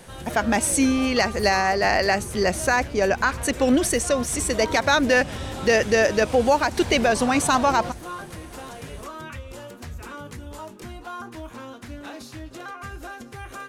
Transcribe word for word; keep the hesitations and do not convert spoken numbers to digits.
La pharmacie, la, la, la, la, le sac, il y a le art. T'sais, pour nous, c'est ça aussi, c'est d'être capable de, de, de, de pouvoir à tous tes besoins sans avoir à prendre.